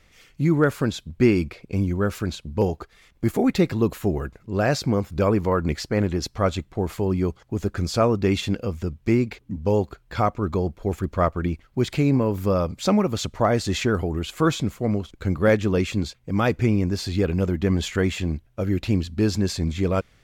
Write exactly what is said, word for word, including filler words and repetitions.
You referenced big and you referenced bulk. Before we take a look forward, last month Dolly Varden expanded its project portfolio with a consolidation of the big bulk copper gold porphyry property, which came of uh, somewhat of a surprise to shareholders. First and foremost, congratulations. In my opinion, this is yet another demonstration of your team's business and geological.